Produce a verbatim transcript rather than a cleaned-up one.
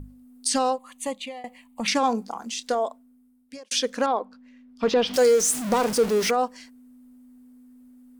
co chcecie osiągnąć. To pierwszy krok, chociaż to jest bardzo dużo,